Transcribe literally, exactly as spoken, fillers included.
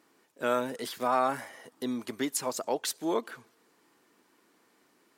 Äh, ich war im Gebetshaus Augsburg